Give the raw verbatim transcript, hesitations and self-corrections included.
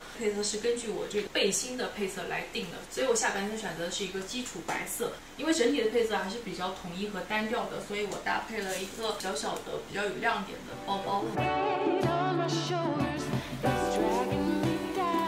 配色是根据我这个背心的配色来定的，所以我下半身选择的是一个基础白色。因为整体的配色还是比较统一和单调的，所以我搭配了一个小小的、比较有亮点的包包。